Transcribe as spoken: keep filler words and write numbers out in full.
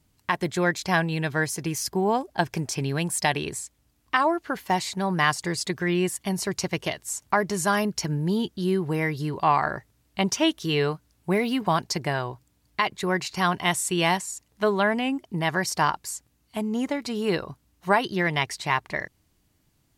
at the Georgetown University School of Continuing Studies. Our professional master's degrees and certificates are designed to meet you where you are and take you where you want to go. At Georgetown S C S, the learning never stops, and neither do you. Write your next chapter.